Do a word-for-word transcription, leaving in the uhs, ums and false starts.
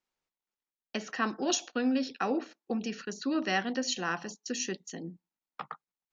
Es kam ursprünglich auf, um die Frisur während des Schlafes zu schützen.